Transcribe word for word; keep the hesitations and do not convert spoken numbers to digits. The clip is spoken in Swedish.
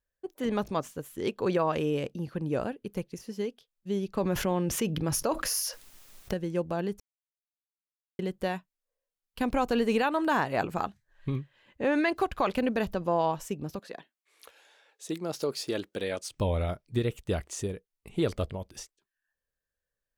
i matematisk statistik och jag är ingenjör i teknisk fysik. Vi kommer från Sigma Stocks där vi jobbar lite, lite kan prata lite grann om det här i alla fall. Mm. Men kort Carl, kan du berätta vad Sigma Stocks gör? Sigma Stocks hjälper dig att spara direkt i aktier helt automatiskt.